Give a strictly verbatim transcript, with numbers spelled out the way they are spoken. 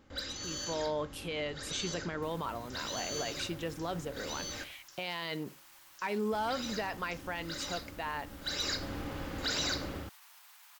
people, kids. She's like my role model in that way. Like, she just loves everyone. And I loved that my friend took that